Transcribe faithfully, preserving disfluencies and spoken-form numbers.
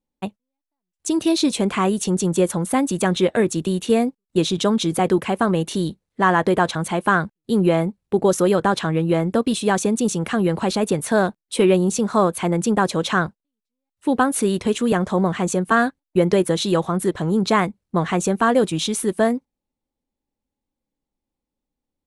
今天是全台疫情警戒从三级降至二级第一天，也是中职再度开放媒体、啦啦队到场采访、应援。不过，所有到场人员都必须要先进行抗原快筛检测，确认阴性后才能进到球场。富邦此役推出洋投猛汉先发，原队则是由黄子鹏应战，猛汉先发六局失四分。